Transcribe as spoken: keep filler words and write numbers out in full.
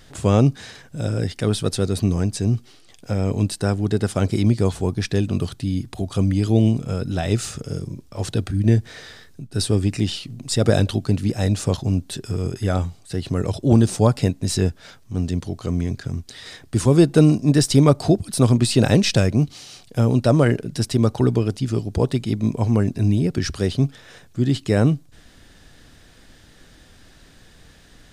gefahren. Äh, ich glaube, es war zwanzig neunzehn. Und da wurde der Franke Emig auch vorgestellt und auch die Programmierung äh, live äh, auf der Bühne. Das war wirklich sehr beeindruckend, wie einfach und äh, ja, sag ich mal, auch ohne Vorkenntnisse man den programmieren kann. Bevor wir dann in das Thema Kobolds noch ein bisschen einsteigen äh, und dann mal das Thema kollaborative Robotik eben auch mal näher besprechen, würde ich gern